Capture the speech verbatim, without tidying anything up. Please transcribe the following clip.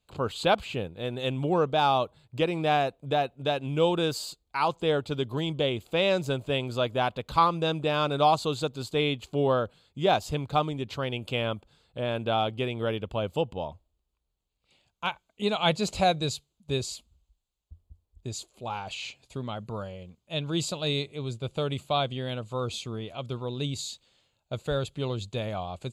perception and, and more about getting that that that notice out there to the Green Bay fans and things like that to calm them down and also set the stage for, yes, him coming to training camp and uh, getting ready to play football. I, you know, I just had this this this flash through my brain, and recently it was the thirty-five year anniversary of the release of Ferris Bueller's Day Off. It's